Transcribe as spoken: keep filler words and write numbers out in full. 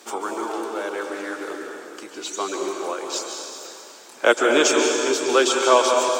for renewal of that every year to keep this funding in place. After initial installation costs